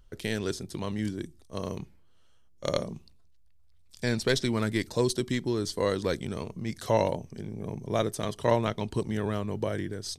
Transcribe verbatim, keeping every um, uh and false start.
I can listen to my music. Um, um, and especially when I get close to people, as far as like, you know, meet Carl. And, you know, a lot of times Carl not going to put me around nobody that's